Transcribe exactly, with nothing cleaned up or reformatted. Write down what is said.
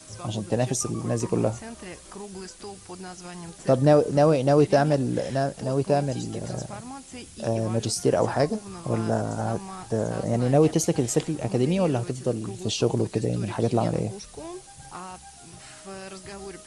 عشان تنافس الناس دي كلها. طب ناوي ناوي ناوي تعمل ناوي تعمل آه ماجستير او حاجه، ولا هت يعني ناوي تسلك السلك الاكاديمي، ولا هتفضل في الشغل وكده يعني الحاجات العمليه؟